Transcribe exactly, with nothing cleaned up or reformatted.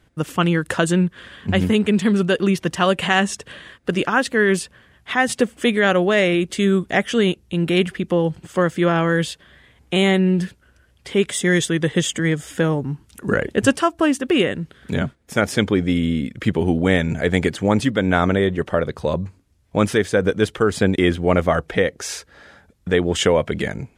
the funnier cousin, mm-hmm. I think, in terms of the, at least the telecast. But the Oscars has to figure out a way to actually engage people for a few hours and take seriously the history of film. Right. It's a tough place to be in. Yeah. It's not simply the people who win. I think it's once you've been nominated, you're part of the club. Once they've said that this person is one of our picks, they will show up again.